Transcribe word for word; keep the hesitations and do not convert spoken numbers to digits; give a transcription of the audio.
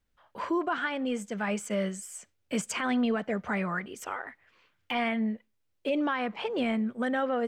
who behind these devices is telling me what their priorities are? And in my opinion, Lenovo